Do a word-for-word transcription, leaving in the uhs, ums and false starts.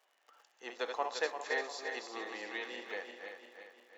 If the concept fails, it will be really bad.